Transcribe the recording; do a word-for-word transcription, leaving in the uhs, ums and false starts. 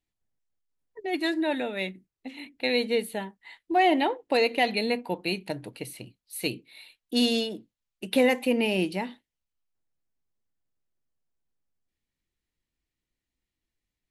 Ellos no lo ven. Qué belleza. Bueno, puede que alguien le copie y tanto que sí, sí. ¿Y y qué edad tiene ella?